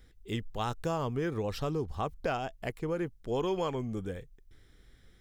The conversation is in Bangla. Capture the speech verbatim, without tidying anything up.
এই পাকা আমের রসালো ভাবটা একেবারে পরম আনন্দ দেয়।